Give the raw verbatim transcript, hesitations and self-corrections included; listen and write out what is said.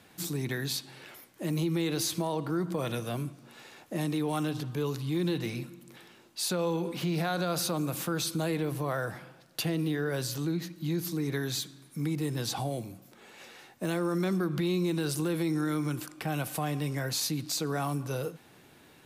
leaders, and he made a small group out of them, and he wanted to build unity. So he had us on the first night of our tenure as youth leaders meet in his home. And I remember being in his living room and kind of finding our seats around the